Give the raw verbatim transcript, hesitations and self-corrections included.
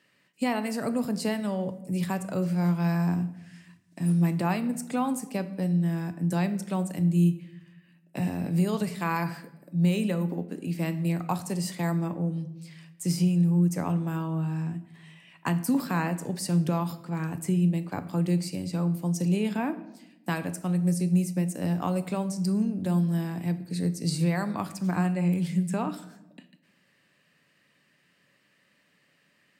Ja, dan is er ook nog een channel die gaat over uh, uh, mijn diamond klant. Ik heb een, uh, een diamond klant en die uh, wilde graag meelopen op het event, meer achter de schermen om te zien hoe het er allemaal uh, aan toe gaat op zo'n dag qua team en qua productie en zo, om van te leren. Nou, dat kan ik natuurlijk niet met uh, alle klanten doen. Dan uh, heb ik een soort zwerm achter me aan de hele dag.